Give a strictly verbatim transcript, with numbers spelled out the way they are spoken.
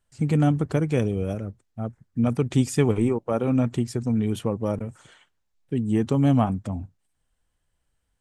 किसी के नाम पे कर क्या रहे हो यार आप आप ना तो ठीक से वही हो पा रहे हो, ना ठीक से तुम न्यूज़ पढ़ पा रहे हो। तो ये तो मैं मानता हूँ।